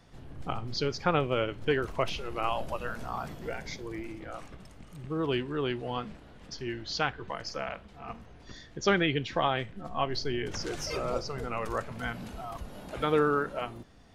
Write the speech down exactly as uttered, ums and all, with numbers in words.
Um, so it's kind of a bigger question about whether or not you actually um, really, really want to sacrifice that. Um, it's something that you can try. Uh, obviously, it's, it's uh, something that I would recommend. Um, another um,